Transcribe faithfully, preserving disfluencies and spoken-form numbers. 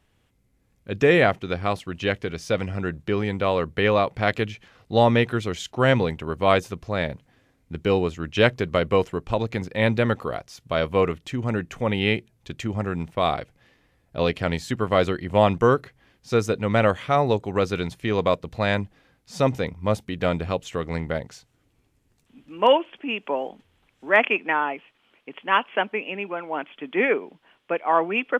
A day after the House rejected a seven hundred billion dollars bailout package, lawmakers are scrambling to revise the plan. The bill was rejected by both Republicans and Democrats by a vote of two hundred twenty-eight to two hundred five. L A County Supervisor Yvonne Burke says that no matter how local residents feel about the plan, something must be done to help struggling banks. Most people recognize it's not something anyone wants to do, but are we prepared